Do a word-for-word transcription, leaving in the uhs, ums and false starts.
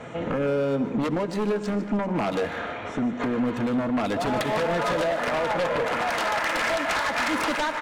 Emoțiile sunt normale. Sunt emoțiile normale. Cele puternice le au trecut. Ați discutat